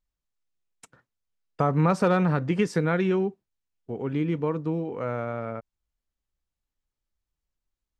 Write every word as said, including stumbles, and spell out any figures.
طب مثلا هديكي سيناريو وقولي لي برضو آه